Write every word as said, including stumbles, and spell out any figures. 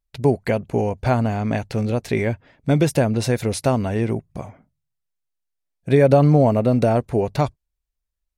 bokad på Pan Am etthundratre men bestämde sig för att stanna i Europa. Redan månaden därpå tappade